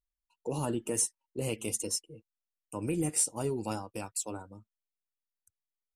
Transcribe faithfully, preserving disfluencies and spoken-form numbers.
Kohalikes lehekesteski. No milleks aju vaja peaks olema?